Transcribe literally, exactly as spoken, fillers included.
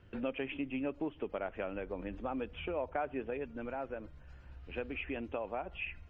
Jednocześnie Dzień Odpustu Parafialnego, więc mamy trzy okazje za jednym razem, żeby świętować.